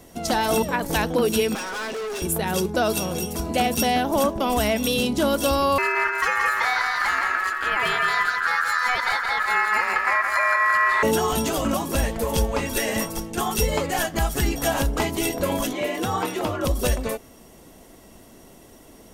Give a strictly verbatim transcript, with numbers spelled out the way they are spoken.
Ciao, hasta kodie maro, isa utogon. Defe hoton we mi jodo. No yo lo feto webe, no vida de África, pedito, no yo lo feto.